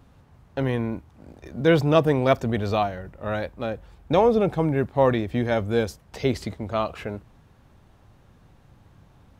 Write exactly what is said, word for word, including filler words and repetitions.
I mean, there's nothing left to be desired, all right? Like, no one's gonna come to your party if you have this tasty concoction.